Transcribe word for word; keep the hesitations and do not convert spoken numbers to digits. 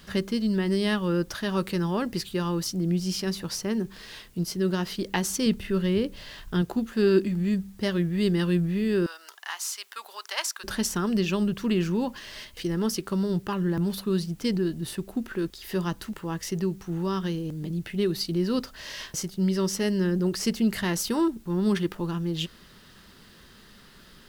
traité d'une manière euh, très rock'n'roll, puisqu'il y aura aussi des musiciens sur scène, une scénographie assez épurée, un couple Ubu, père Ubu et mère Ubu, euh, assez peu grotesque, très simple, des gens de tous les jours. Finalement, c'est comment on parle de la monstruosité de, de ce couple qui fera tout pour accéder au pouvoir et manipuler aussi les autres. C'est une mise en scène, donc c'est une création. Au moment où je l'ai programmée, je...